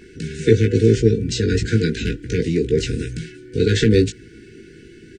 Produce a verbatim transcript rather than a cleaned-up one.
废话不多说，我们先来看看他到底有多强大。我在上面